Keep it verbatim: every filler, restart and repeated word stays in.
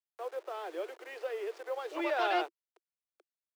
Olha o detalhe, olha o Cris aí, recebeu mais uma.